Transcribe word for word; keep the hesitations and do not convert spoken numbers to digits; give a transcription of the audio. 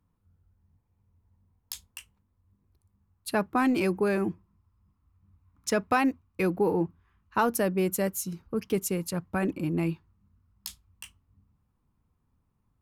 Cappan e go'o, cappan e go'o hauta be tati hokkete cappan e nai.